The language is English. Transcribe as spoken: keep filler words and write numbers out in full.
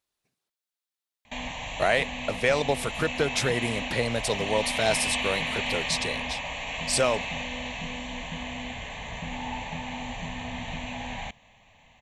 right? Available for crypto trading and payments on the world's fastest growing crypto exchange. So